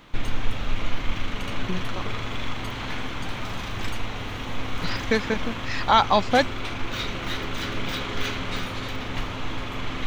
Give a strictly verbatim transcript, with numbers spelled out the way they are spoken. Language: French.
D'accord. Ah, en fait,